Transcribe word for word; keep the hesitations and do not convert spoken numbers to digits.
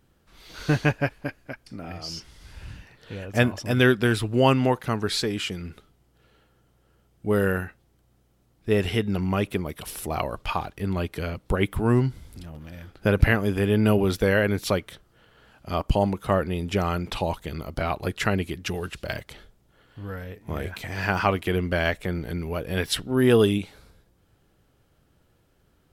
Nice. Um, yeah, that's and awesome. And there there's one more conversation where they had hidden a mic in like a flower pot in like a break room. Oh man. That apparently they didn't know was there, and it's like uh, Paul McCartney and John talking about like trying to get George back. Right. Like yeah. how to get him back and, and what and it's really